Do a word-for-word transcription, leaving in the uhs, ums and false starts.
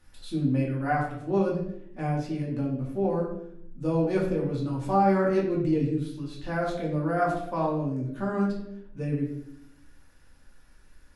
soon made a raft of wood, as he had done before, though if there was no fire, it would be a useless task, and the raft following the current, they